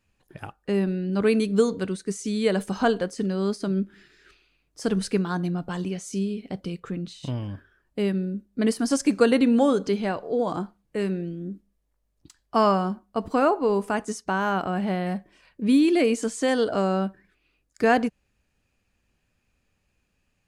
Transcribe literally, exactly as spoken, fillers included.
Ja. Øhm, når du egentlig ikke ved, hvad du skal sige, eller forholde dig til noget, som, så er det måske meget nemmere bare lige at sige, at det er cringe. Mm. Øhm, men hvis man så skal gå lidt imod det her ord, øhm, og, og prøve på faktisk bare at have hvile i sig selv, og gøre de